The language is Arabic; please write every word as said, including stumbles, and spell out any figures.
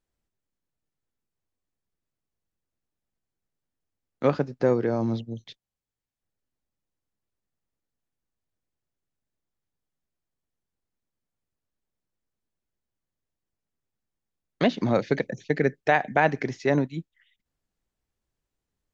واخد الدوري، اه مظبوط. ماشي، ما هو فكرة الفكرة بتاع بعد كريستيانو دي.